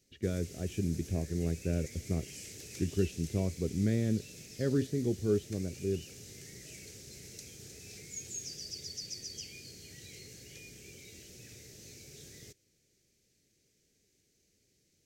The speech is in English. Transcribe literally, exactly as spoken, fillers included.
Guys, I shouldn't be talking like that. That's not good Christian talk, but man, every single person on that live.